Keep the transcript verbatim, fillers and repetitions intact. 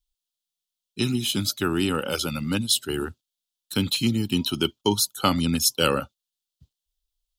Ilyushin's career as an administrator continued into the post-communist era.